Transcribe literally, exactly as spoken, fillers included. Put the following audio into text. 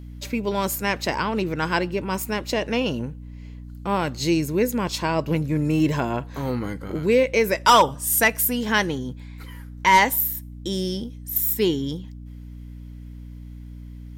people on Snapchat. I don't even know how to get my Snapchat name. Oh, geez. Where's my child when you need her? Oh, my God. Where is it? Oh, Sexy Honey. S E C